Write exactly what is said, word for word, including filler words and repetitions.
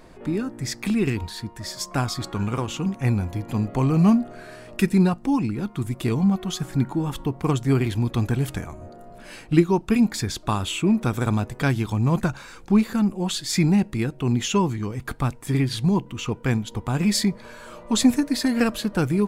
τη σκλήρυνση της στάσης των Ρώσων έναντι των Πολωνών και την απώλεια του δικαιώματος εθνικού αυτοπροσδιορισμού των τελευταίων. Λίγο πριν ξεσπάσουν τα δραματικά γεγονότα που είχαν ως συνέπεια τον ισόβιο εκπατρισμό του Σοπέν στο Παρίσι, ο συνθέτης έγραψε τα δύο